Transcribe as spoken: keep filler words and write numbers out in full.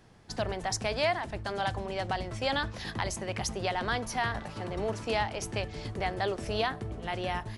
Tormentas que ayer, afectando a la Comunidad Valenciana, al este de Castilla-La Mancha, región de Murcia, este de Andalucía, el área